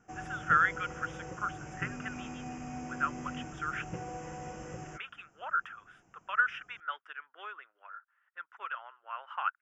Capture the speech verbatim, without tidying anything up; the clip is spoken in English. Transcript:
This is very good for sick persons and can be eaten without much exertion. In making water toast, the butter should be melted in boiling water and put on while hot.